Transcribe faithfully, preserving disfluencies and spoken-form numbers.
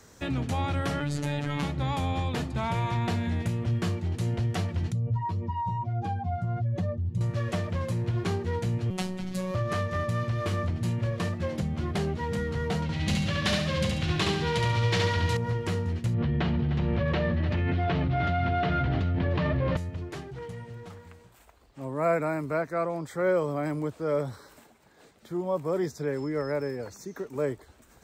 In the water, stay drunk all the time. All right, I am back out on trail. I am with uh, two of my buddies today. We are at a, a secret lake.